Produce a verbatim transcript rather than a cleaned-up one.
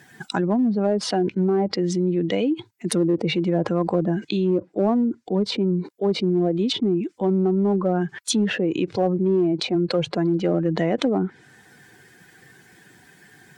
Альбом называется Night is the New Day. Это две тысячи девятого года. И он очень-очень мелодичный. Он намного тише и плавнее, чем то, что они делали до этого.